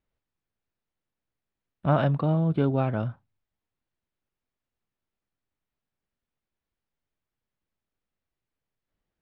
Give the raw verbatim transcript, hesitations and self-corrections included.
Ờ, em có chơi qua rồi.